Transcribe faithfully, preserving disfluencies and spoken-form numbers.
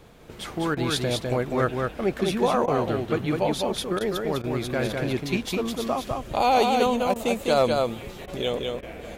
maturity standpoint, where, where I mean, because you are older, older, but you've but also you've experienced more than these guys. Can you teach them stuff? Uh, you know, I think, um, you know,